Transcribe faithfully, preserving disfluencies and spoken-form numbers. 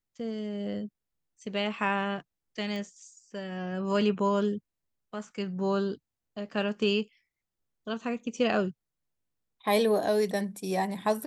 آه، سباحة، تنس، آه، فولي بول، باسكت بول، آه، كاراتيه. جربت حاجات كتيرة قوي. حلو قوي ده، انتي يعني حظك